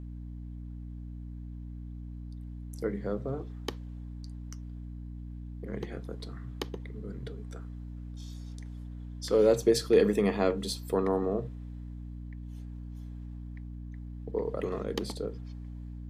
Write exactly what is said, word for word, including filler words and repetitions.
I already have that. I already have that done. I can go ahead and delete that. So that's basically everything I have just for normal. Whoa, I don't know what I just did.